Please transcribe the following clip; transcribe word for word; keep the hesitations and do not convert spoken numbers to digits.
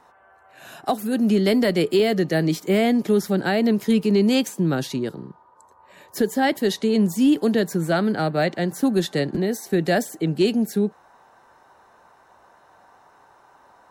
Auch würden die Länder der Erde dann nicht endlos von einem Krieg in den nächsten marschieren. Zurzeit verstehen sie unter Zusammenarbeit ein Zugeständnis, für das im Gegenzug